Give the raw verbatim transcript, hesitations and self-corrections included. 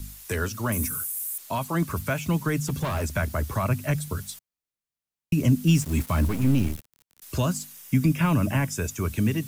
there's Grainger, offering professional-grade supplies backed by product experts and easily find what you need. Plus, you can count on access to a committed